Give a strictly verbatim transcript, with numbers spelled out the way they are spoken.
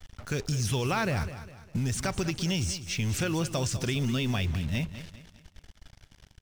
că izolarea ne scapă de chinezi și în felul ăsta o să trăim noi mai bine,